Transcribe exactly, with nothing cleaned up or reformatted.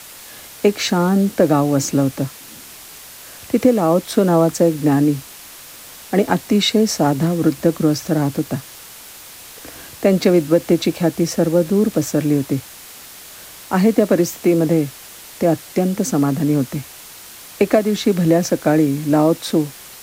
एक शांत गाव वसलं होतं. तिथे लाओ त्सू नावाचा एक ज्ञानी आणि अतिशय साधा वृद्ध गृहस्थ राहत होता. त्यांच्या विद्वत्तेची ख्याती सर्वदूर पसरली होती. आहे त्या परिस्थितीमध्ये ते अत्यंत समाधानी होते. एका दिवशी भल्या सकाळी लाओ त्सू